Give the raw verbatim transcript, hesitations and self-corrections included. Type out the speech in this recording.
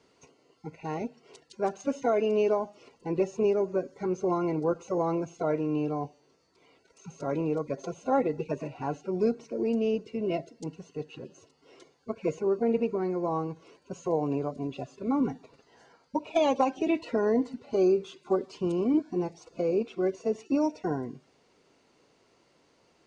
Okay, so that's the starting needle, and this needle that comes along and works along the starting needle. The starting needle gets us started because it has the loops that we need to knit into stitches. Okay, so we're going to be going along the sole needle in just a moment. Okay, I'd like you to turn to page fourteen, the next page, where it says heel turn.